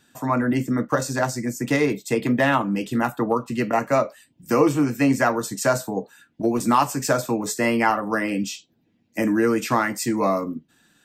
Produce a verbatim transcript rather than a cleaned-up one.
from underneath him and press his ass against the cage, take him down, make him have to work to get back up. Those were the things that were successful. What was not successful was staying out of range and really trying to um,